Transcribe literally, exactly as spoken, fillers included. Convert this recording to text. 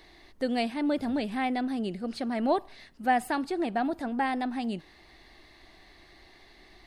từ ngày hai mươi tháng mười hai năm hai nghìn không trăm hai mươi mốt và xong trước ngày ba mươi mốt tháng ba năm hai nghìn không trăm hai mươi mốt.